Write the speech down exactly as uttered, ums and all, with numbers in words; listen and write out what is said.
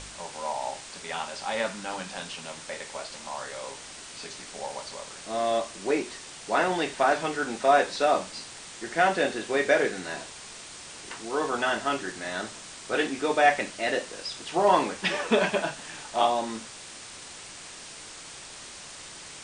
overall, to be honest. I have no intention of beta questing Mario sixty-four whatsoever. Uh, wait. Why only five hundred five subs? Your content is way better than that. We're over nine hundred, man. Why didn't you go back and edit this? What's wrong with you? um...